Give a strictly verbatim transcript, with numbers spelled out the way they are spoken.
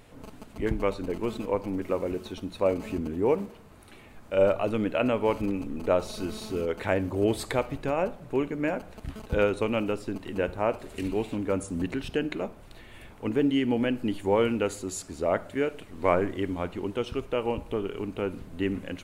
irgendwas in der Größenordnung mittlerweile zwischen zwei und vier Millionen. Also mit anderen Worten, das ist kein Großkapital, wohlgemerkt, sondern das sind in der Tat im Großen und Ganzen Mittelständler. Und wenn die im Moment nicht wollen, dass das gesagt wird, weil eben halt die Unterschrift darunter unter dem